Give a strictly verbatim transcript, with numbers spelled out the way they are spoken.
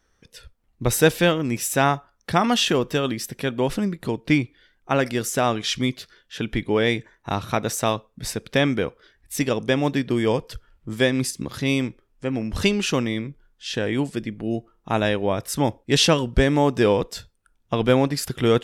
בספר ניסה כמה שיותר להסתכל באופן ביקורתי על הגרסה הרשמית של פיגועי ה-אחד עשר בספטמבר. הציג הרבה מאוד עדויות ומסמכים ומומחים שונים שהיו ודיברו על האירוע עצמו. יש הרבה מאוד דעות, הרבה מאוד הסתכלויות